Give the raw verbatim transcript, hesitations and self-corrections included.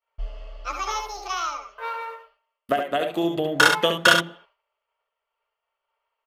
Vai, vai com o bumbum tam tam.